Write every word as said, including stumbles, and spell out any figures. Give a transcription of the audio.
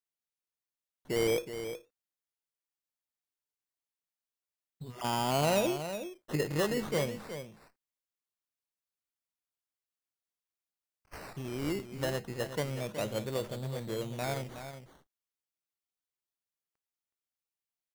My solution. Y la noticias que me pasaste los años me dieron más.